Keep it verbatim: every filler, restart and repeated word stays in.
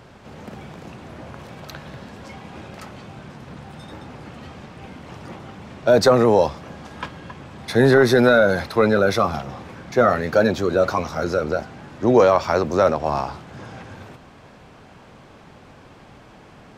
哎，江师傅，陈鑫现在突然间来上海了，这样你赶紧去我家看看孩子在不在。如果要孩子不在的话，